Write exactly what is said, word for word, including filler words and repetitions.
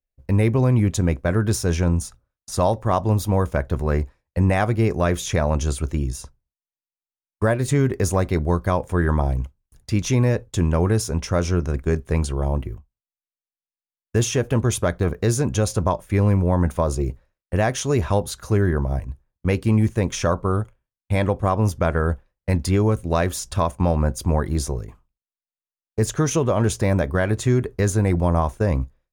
enabling you to make better decisions, solve problems more effectively, and navigate life's challenges with ease. Gratitude is like a workout for your mind, teaching it to notice and treasure the good things around you. This shift in perspective isn't just about feeling warm and fuzzy. It actually helps clear your mind, making you think sharper, handle problems better, and deal with life's tough moments more easily. It's crucial to understand that gratitude isn't a one-off thing.